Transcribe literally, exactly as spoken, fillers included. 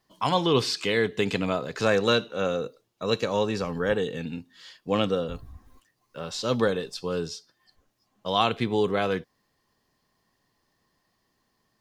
I'm a little scared thinking about that because I let uh I look at all these on Reddit, and one of the uh, subreddits was a lot of people would rather